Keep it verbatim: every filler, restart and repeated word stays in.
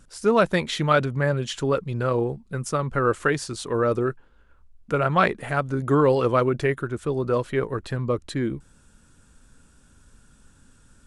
Still, I think she might have managed to let me know, in some periphrasis or other, that I might have the girl if I would take her to Philadelphia or Timbuktu.